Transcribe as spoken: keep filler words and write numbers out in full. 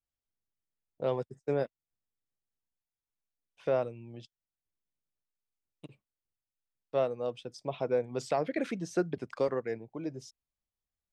اه ما تتسمع. فعلا مش فعلا اه مش هتسمعها تاني، بس على فكرة في دسات بتتكرر يعني كل دس.